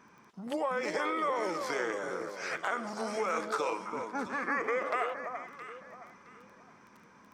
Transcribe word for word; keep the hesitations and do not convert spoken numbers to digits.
Why, hello there, and welcome.